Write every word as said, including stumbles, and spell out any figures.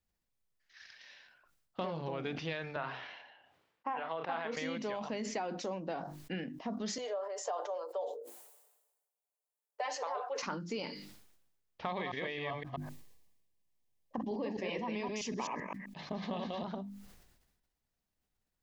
哦，我的天哪！然后它还没有脚。它不是一种很小众的，嗯，它不是一种很小众的动物，但是它不常见。它会飞吗？它不会飞，它没有翅膀。